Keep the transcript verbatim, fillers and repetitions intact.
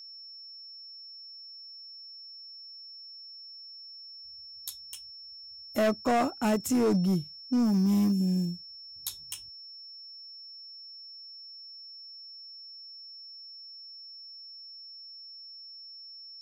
Ẹ̀kọ àti ògì wù mí mu.